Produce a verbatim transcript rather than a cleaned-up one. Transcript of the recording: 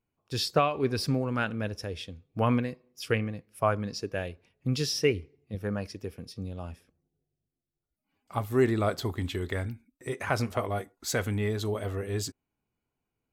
Just start with a small amount of meditation, one minute, three minutes, five minutes a day, and just see if it makes a difference in your life. I've really liked talking to you again. It hasn't felt like seven years or whatever it is.